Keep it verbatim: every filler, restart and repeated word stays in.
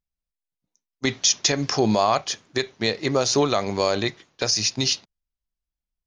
Mit Tempomat wird mir immer so langweilig, dass ich nicht